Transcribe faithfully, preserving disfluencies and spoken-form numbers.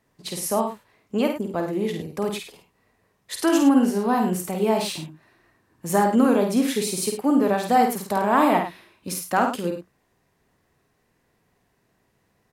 часов, нет неподвижной точки. Что же мы называем настоящим? За одной родившейся секунды рождается вторая и сталкивает